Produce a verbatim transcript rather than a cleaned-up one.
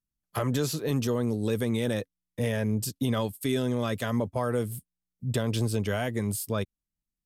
I'm just enjoying living in it and, you know, feeling like I'm a part of Dungeons and Dragons. Like,